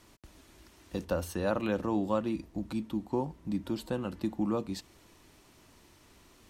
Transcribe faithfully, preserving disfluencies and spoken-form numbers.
Eta zeharlerro ugari ukituko dituzten artikuluak izango dira.